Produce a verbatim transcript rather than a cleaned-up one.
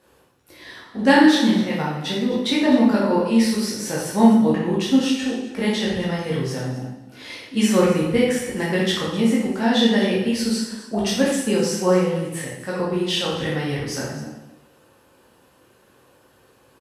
U današnjem evanđelju čitamo kako Isus sa svom odlučnošću kreće prema Jeruzalemu. Izvorni tekst na grčkom jeziku kaže da je Isus učvrstio svoje lice kako bi išao prema Jeruzalemu.